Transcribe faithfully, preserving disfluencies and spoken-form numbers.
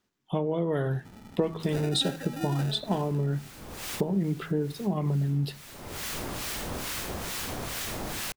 However, Brooklyn sacrificed armor for improved armament.